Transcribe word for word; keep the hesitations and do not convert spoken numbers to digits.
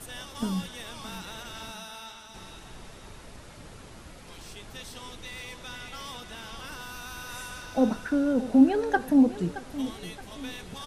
어, 막 그 공연 같은 것도 있고.